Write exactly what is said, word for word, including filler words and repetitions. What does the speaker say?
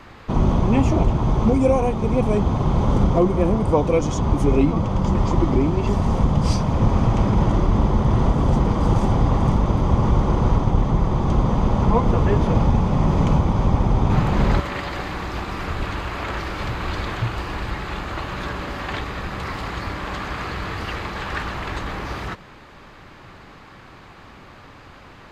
Ja, zo. Moet je daar eigenlijk de oh, die heb ik wel trouwens verreden. Super green is het. Oh, dat is zo.